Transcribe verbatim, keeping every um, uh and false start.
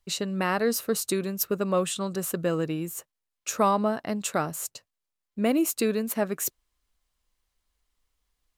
matters for students with emotional disabilities, trauma, and trust. Many students have experienced